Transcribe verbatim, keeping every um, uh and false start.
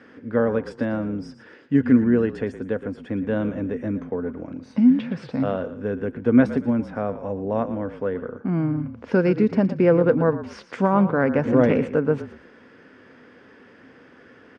garlic stems. You can really taste the difference between them and the imported ones. Interesting. Uh, the, the domestic ones have a lot more flavor. Mm. So they do tend to be a little bit more stronger, I guess, in right. taste. Of the